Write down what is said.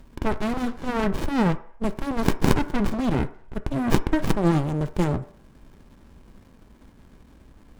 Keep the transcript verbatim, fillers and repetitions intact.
For Anna Howard Shaw, the famous suffrage leader, appears personally in the film.